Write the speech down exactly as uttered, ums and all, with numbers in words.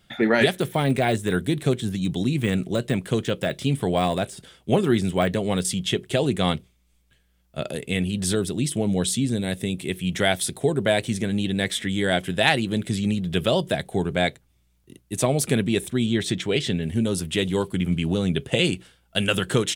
Right. You have to find guys that are good coaches that you believe in, let them coach up that team for a while. That's one of the reasons why I don't want to see Chip Kelly gone. Uh, and he deserves at least one more season. I think if he drafts a quarterback, he's going to need an extra year after that even because you need to develop that quarterback. It's almost going to be a three-year situation, and who knows if Jed York would even be willing to pay another coach